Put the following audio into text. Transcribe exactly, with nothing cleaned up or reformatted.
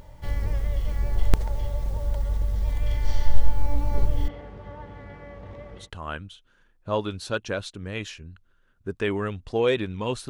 Times held in such estimation that they were employed in most